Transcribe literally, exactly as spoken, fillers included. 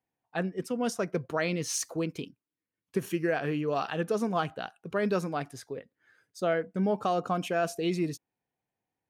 And it's almost like the brain is squinting to figure out who you are. And it doesn't like that. The brain doesn't like to squint. So the more color contrast, the easier to